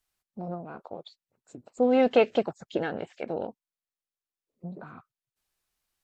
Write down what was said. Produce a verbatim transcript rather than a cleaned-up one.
ものが、こう、そういうけ結構好きなんですけど、なんか、